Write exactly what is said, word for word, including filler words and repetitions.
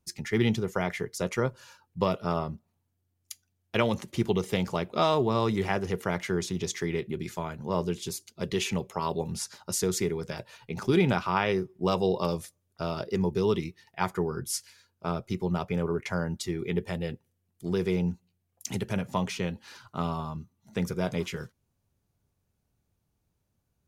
is contributing to the fracture, et cetera. But um, I don't want the people to think like, oh, well, you had the hip fracture, so you just treat it, you'll be fine. Well, there's just additional problems associated with that, including a high level of uh, immobility afterwards, uh, people not being able to return to independent living, independent function, um, things of that nature.